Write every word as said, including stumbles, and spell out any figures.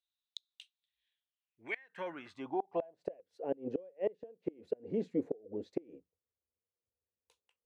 where tourists dey go climb steps and enjoy ancient caves and history for Ogun State.